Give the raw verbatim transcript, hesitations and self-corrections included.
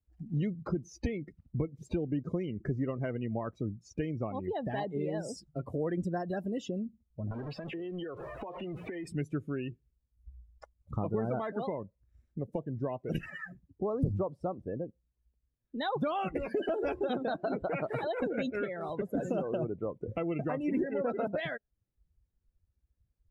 you could stink but still be clean because you don't have any marks or stains on well, you. That is, according to that definition, one hundred percent in your fucking face, Mister Free. Oh, where's the microphone? Well, I'm gonna fucking drop it. Well, at least drop something. No. Don't! I like to be care all of a sudden. I would have dropped it. I would have dropped it. I need to hear more about the bear.